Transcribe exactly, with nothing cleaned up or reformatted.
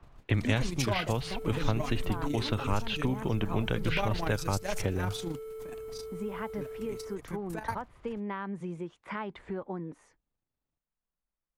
Im ersten Geschoss befand sich die große Ratsstube und im Untergeschoss der Ratskeller. Sie hatte viel zu tun, trotzdem nahm sie sich Zeit für uns.